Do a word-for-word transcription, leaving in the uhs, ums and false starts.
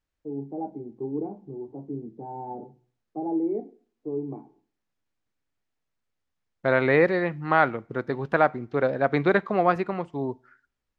Me gusta la pintura, me gusta pintar. Para leer, soy malo. Para leer eres malo, pero te gusta la pintura. La pintura es como así como su,